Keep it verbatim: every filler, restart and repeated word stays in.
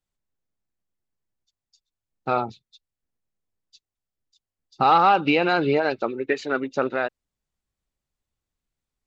हाँ हाँ हाँ, दिया ना दिया ना, कम्युनिकेशन अभी चल रहा है।